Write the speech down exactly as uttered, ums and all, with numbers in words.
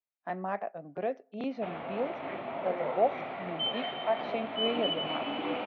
Hy makke in grut izeren byld dat de bocht yn in dyk aksintuearje moat.